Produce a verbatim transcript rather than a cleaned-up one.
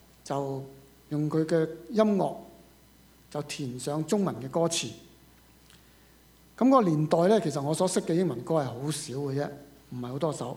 就用佢嘅音樂就填上中文嘅歌詞。咁、那個年代咧，其實我所識嘅英文歌係好少嘅啫，唔係好多首。